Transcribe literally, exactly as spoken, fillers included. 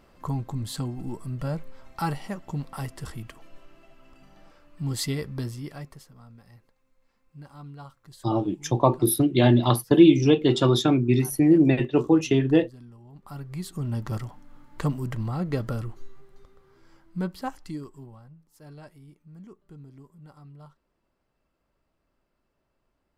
كونكم سوء أمبر أرحقكم أيتخيدو موسى بزي أيتسمعين Abi çok haklısın. Yani asgari ücretle çalışan birisinin metropol şehirde